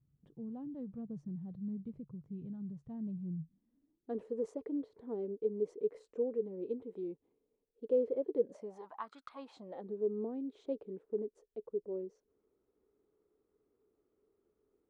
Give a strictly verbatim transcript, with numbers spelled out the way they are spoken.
Orlando Brotherson had no difficulty in understanding him, and for the second time in this extraordinary interview, he gave evidences of agitation and of a mind shaken from its equipoise.